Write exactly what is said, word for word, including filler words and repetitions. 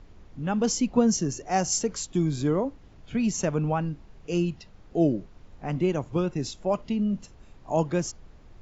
Number sequence is S six two zero three seven one eight O and date of birth is fourteenth August